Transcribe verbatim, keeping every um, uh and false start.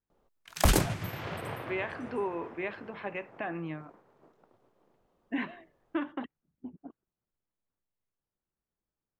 بياخدوا بياخدوا حاجات تانية.